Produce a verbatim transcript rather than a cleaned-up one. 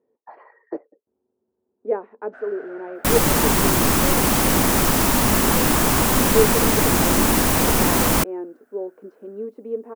Yeah, absolutely. And I and will continue to be impacted.